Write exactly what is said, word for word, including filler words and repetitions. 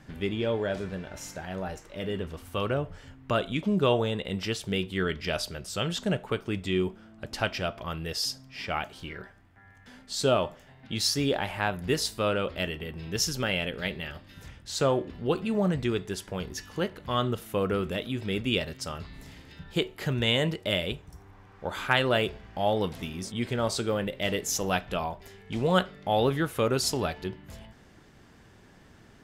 video rather than a stylized edit of a photo, but you can go in and just make your adjustments. So I'm just gonna quickly do a touch up on this shot here. So you see I have this photo edited, and this is my edit right now. So what you wanna do at this point is click on the photo that you've made the edits on, hit Command A, or highlight all of these. You can also go into Edit, Select All. You want all of your photos selected.